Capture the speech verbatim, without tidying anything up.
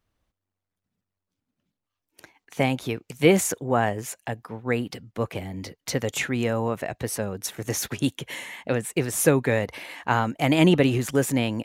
Thank you. This was a great bookend to the trio of episodes for this week. It was it was so good. Um, and anybody who's listening